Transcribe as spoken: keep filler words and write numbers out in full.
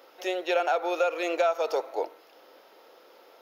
تنجران أبو ذر غافتك